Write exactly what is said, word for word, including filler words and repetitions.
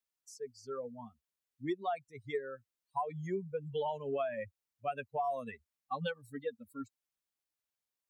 six zero one. We'd like to hear how you've been blown away by the quality. I'll never forget the first